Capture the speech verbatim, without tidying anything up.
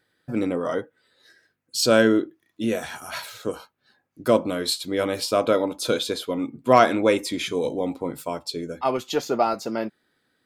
in a row. So, yeah, God knows, to be honest. I don't want to touch this one. Brighton way too short at one point five two, though. I was just about to mention